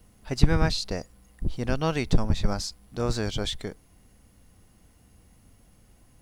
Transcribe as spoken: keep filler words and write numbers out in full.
はじめまして、ひろのりと申します。どうぞよろしく。